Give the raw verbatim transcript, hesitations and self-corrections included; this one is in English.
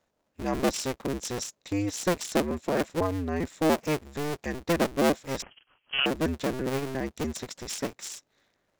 Number sequence is T six seven five one nine four eight V and date of birth is seventh January nineteen sixty-six.